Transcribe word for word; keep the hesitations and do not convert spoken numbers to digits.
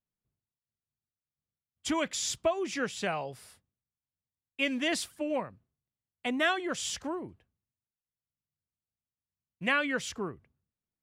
to expose yourself in this form. And now you're screwed. Now you're screwed.